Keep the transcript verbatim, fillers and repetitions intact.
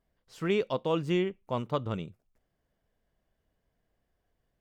শ্ৰী অটলজীৰ কণ্ঠধ্বনি